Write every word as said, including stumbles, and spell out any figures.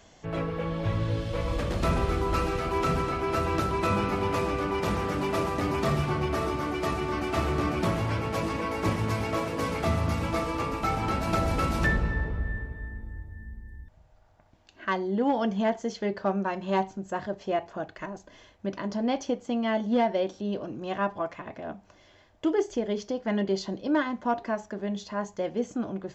Hallo und herzlich willkommen beim Herzenssache Pferd Podcast mit Antoinette Hitzinger, Lia Weltli und Mira Brockhage. Du bist hier richtig, wenn du dir schon immer einen Podcast gewünscht hast, der Wissen und